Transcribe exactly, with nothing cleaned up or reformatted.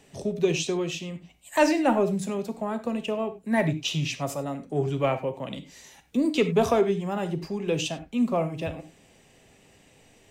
خوب داشته باشیم. از این لحاظ میتونه به تو کمک کنه که آقا نری کیش مثلا اردو برپا کنی. این که بخوای بگی من اگه پول داشتم این کارو میکردم